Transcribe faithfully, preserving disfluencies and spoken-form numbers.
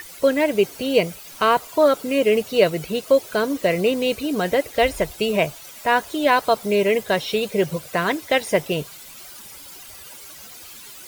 पुनर्वित्तीयन आपको अपने ऋण की अवधि को कम करने में भी मदद कर सकती है ताकि आप अपने ऋण का शीघ्र भुगतान कर सकें।